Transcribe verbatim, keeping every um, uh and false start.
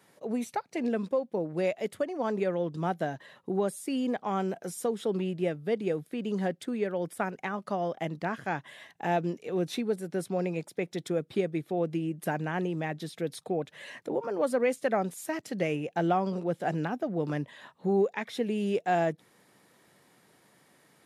We start in Limpopo, where a twenty-one-year-old mother was seen on a social media video feeding her two-year-old son alcohol and dagga. Um, she was this morning expected to appear before the Tzaneen Magistrates Court. The woman was arrested on Saturday along with another woman who actually... Uh,